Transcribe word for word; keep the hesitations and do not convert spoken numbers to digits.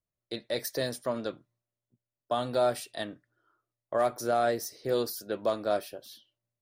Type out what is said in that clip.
It extends from the Bangash and Orakzai hills to the Bangashs.